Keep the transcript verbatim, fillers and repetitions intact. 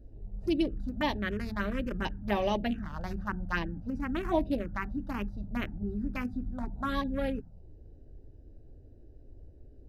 คือหยุดคิดแบบนั้นเลยนะเดี๋ยวแบบเดี๋ยวเราไปหาอะไรทำกันคือฉันไม่โอเคกับการที่แกคิดแบบนี้คือแกคิดลบมากเว้ย